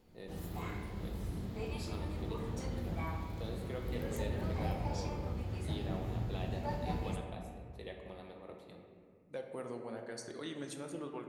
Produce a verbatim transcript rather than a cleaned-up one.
es, es una experiencia. Entonces creo que ser mejor ir a una playa en Guanacaste sería como la mejor opción. De acuerdo, Guanacaste. Oye, mencionaste los volcanes.